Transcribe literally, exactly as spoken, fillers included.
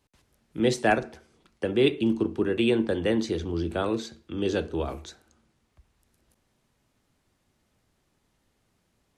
Més tard, també incorporarien tendències musicals més actuals.